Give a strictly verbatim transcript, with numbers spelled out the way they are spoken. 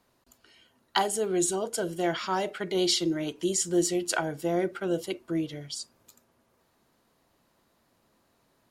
As a result of their high predation rate, these lizards are very prolific breeders.